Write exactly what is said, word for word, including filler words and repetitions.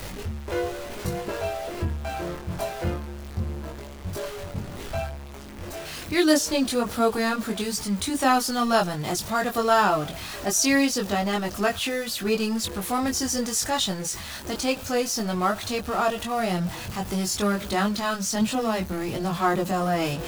You're listening to a program produced in two thousand eleven as part of Aloud, a series of dynamic lectures, readings, performances, and discussions that take place in the Mark Taper Auditorium at the historic downtown Central Library in the heart of L A.